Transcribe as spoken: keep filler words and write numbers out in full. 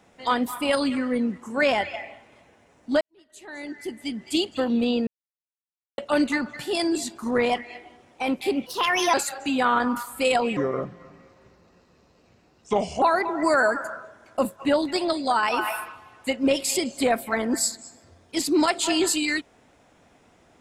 on failure and grit, let me turn to the deeper meaning that underpins grit and can carry us beyond failure. The hard work of building a life that makes a difference is much easier